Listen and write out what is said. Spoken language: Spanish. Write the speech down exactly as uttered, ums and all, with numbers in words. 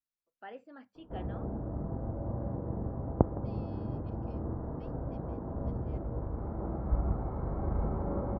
Parece más chica, ¿no? Sí, es que veinte metros vendrían.